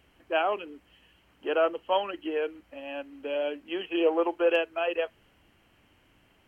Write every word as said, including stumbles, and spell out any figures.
down and get on the phone again, and uh, usually a little bit at night after